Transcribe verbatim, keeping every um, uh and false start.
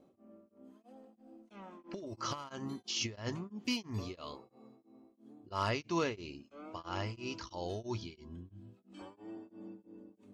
不堪玄鬓影，来对白头吟。